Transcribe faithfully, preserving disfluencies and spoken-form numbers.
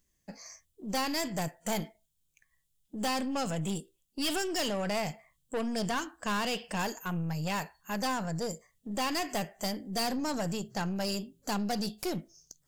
தனதத்தன், தர்மவதி இவங்களோட பொண்ணுதான் காரைக்கால் அம்மையார். அதாவது தனதத்தன் தர்மவதி தம்பை தம்பதிக்கு